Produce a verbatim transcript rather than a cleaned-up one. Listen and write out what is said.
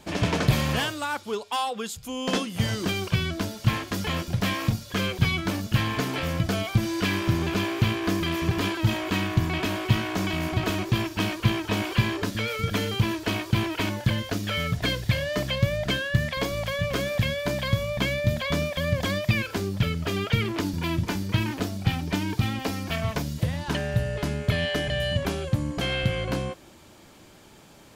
and life will always fool you.